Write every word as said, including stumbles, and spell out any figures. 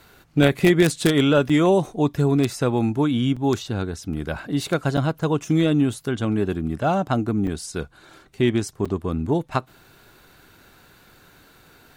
네, 케이비에스 제일 라디오 오태훈의 시사본부 이 부 시작하겠습니다. 이 시각 가장 핫하고 중요한 뉴스들 정리해드립니다. 방금 뉴스 케이비에스 보도본부 박